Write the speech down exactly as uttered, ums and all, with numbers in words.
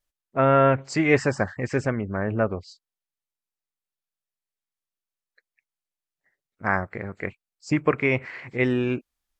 Ah, sí, es esa, es esa misma, es la dos. Ah, ok, ok. Sí, porque el,